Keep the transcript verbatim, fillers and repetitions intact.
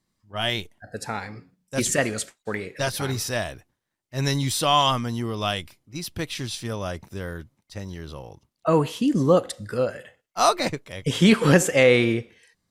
right at the time. That's, he said he was forty-eight. That's what he said. And then you saw him and you were like, these pictures feel like they're ten years old. Oh, he looked good. Okay, okay. He was a